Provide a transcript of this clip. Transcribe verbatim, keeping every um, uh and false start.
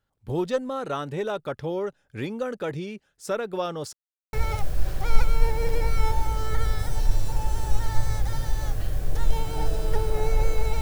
ભોજનમાં રાંધેલા કઠોળ, રીંગણ કઢી, સરગવાનો